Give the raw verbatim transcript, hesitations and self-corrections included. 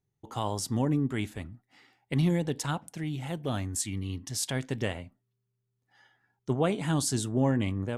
calls Morning Briefing, and here are the top three headlines you need to start the day. The White House is warning that